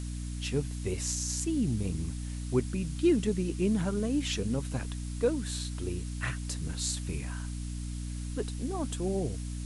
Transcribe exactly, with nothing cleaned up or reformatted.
Much of this seeming would be due to the inhalation of that ghostly atmosphere. But not all